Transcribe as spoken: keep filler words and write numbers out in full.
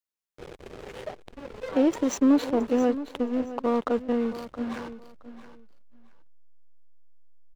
А есть ли смысл делать прививку алкоголикам?